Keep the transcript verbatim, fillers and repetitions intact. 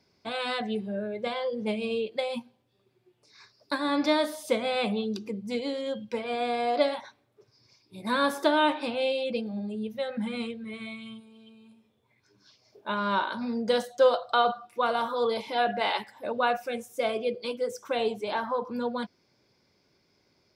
Have you heard that lately? I'm just saying you could do better, and I'll start hating and leave him hate me. Uh, just throw up while I hold her hair back. Her white friend said, "Your nigga's crazy. I hope no one